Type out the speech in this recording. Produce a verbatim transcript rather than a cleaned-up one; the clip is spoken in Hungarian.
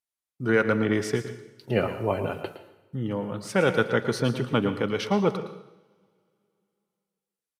az érdemi részét. Ja, why not? Jól van. Szeretettel köszöntjük nagyon kedves hallgatók.